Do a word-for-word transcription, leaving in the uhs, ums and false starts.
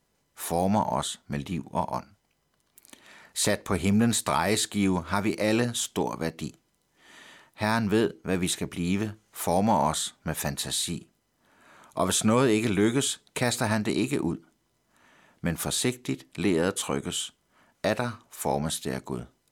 former os med liv og ånd. Sat på himlens drejeskive har vi alle stor værdi. Herren ved, hvad vi skal blive, former os med fantasi. Og hvis noget ikke lykkes, kaster han det ikke ud. Men forsigtigt leret trykkes, atter formes det af Gud.